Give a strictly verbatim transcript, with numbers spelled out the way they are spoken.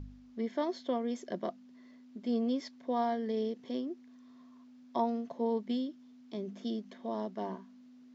we found stories about Denise Phua Lay Peng Ong Koh Bee and Tee Tua Ba.